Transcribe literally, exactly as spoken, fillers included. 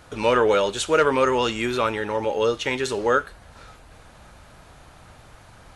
motor oil. Just whatever motor oil you use on your normal oil changes will work.